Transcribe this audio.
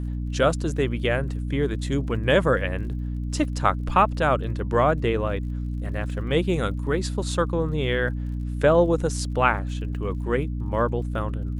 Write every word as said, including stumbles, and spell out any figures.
Just as they began to fear the tube would never end, Tik-Tok popped out into broad daylight, and after making a graceful circle in the air, fell with a splash into a great marble fountain.